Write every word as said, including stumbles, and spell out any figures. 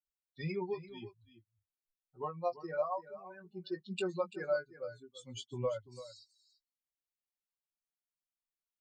Tem o Rodrigo. Agora no lateral, eu não lembro quem que é, quem que é os laterais do Brasil que são titulares.